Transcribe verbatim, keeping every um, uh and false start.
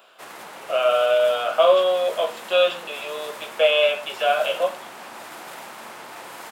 Uh, how often do you prepare pizza at home?